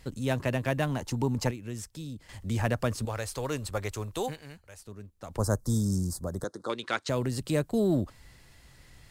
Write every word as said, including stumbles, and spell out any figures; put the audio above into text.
yang kadang-kadang nak cuba mencari rezeki di hadapan sebuah restoran sebagai contoh. Mm-mm. Restoran tak puas hati sebab dia kata kau ni kacau rezeki aku.